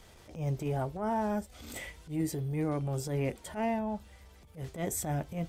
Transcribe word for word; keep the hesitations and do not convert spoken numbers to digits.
and D I Ys using Mural Mosaic Tile. If that sounds interesting,